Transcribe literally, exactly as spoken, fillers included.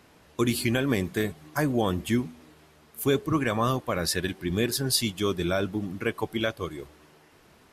Originalmente, "I Want You" fue programado para ser el primer sencillo del álbum recopilatorio.